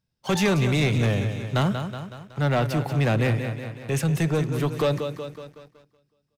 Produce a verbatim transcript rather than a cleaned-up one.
허지연님이 네. 나? 나 라디오 고민 안 해. 내 선택은 무조건